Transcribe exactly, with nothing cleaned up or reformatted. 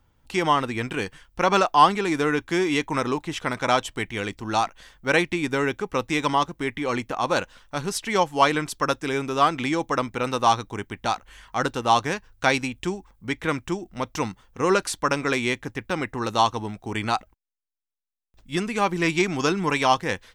முக்கியமானது என்று பிரபல ஆங்கில இதழுக்கு இயக்குனர் லோகேஷ் கனகராஜ் பேட்டி அளித்துள்ளார். வெரைட்டி இதழுக்கு பிரத்யேகமாக பேட்டி அளித்த அவர், A History of Violence படத்திலிருந்துதான் Leo படம் பிறந்ததாக குறிப்பிட்டார். அடுத்ததாக கைதி டூ, விக்ரம் டூ மற்றும் ரோலக்ஸ் படங்களை இயக்க திட்டமிட்டுள்ளதாகவும் கூறினார். இந்தியாவிலேயே முதல் முறையாக